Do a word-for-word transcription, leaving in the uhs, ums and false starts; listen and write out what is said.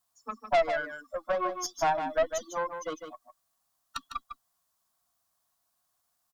Two-player, arranged by Reginald Jacob.